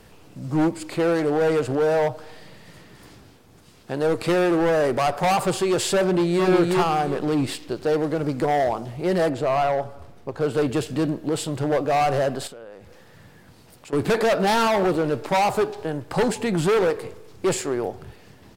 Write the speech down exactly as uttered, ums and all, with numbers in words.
groups carried away as well. And they were carried away by prophecy, a seventy-year time at least, that they were going to be gone in exile because they just didn't listen to what God had to say. So we pick up now with a prophet in post-exilic Israel.